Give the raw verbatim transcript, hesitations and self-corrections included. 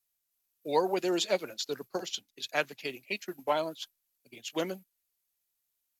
or where there is evidence that a person is advocating hatred and violence against women,